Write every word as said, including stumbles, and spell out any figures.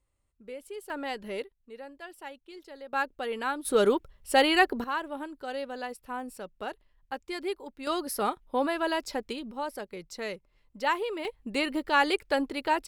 बेसी समय धरि निरन्तर साइकिल चलयबाक परिणामस्वरूप शरीरक भार वहन करय वला स्थानसब पर अत्यधिक उपयोगसँ होमय वला क्षति भऽ सकैत छै जाहिमे दीर्घकालिक तन्त्रिका क्षति सेहो शामिल अछि।